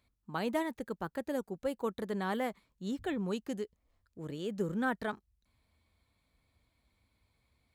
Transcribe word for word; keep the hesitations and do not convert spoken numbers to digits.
மைதானத்துக்கு பக்கத்துல குப்பை கொட்டுறதுனால ஈக்கள் மொய்க்குது, ஒரே துர்நாற்றம்.